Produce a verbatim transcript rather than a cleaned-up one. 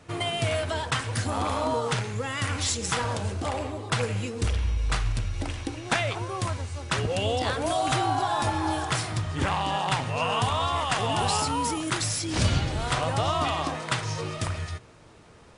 Whenever I come around, she's all over you. Hey! 오! I know you want it. 야! 와! It's easy to see. 아하!